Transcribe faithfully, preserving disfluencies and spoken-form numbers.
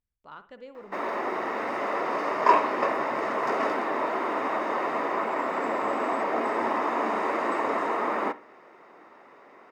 பார்க்கவே ஒரு மாதிரி